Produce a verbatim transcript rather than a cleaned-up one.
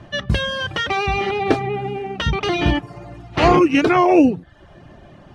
Oh, you know,